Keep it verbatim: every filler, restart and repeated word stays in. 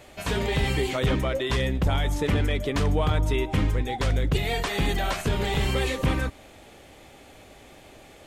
To me, because your body enticing and making me want it. When they gonna give it up to me? Ready for the